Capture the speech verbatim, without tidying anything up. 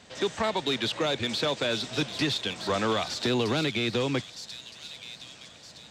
He'll probably describe himself as the distant runner-up. Still a renegade, though.